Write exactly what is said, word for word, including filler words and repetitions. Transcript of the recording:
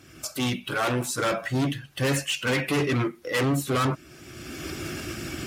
Die Transrapid-Teststrecke im Emsland